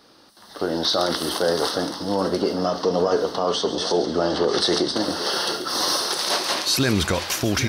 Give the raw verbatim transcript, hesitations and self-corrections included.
Put it in the Sainsbury's bag, I think. You want to be getting mugged on the way to the post office, forty grand's worth of tickets, don't you? Slim's got forty